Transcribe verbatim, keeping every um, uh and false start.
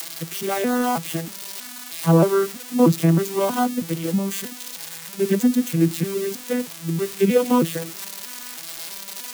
H D I R option. However, most cameras will have the video motion. The difference between the two is that with video motion,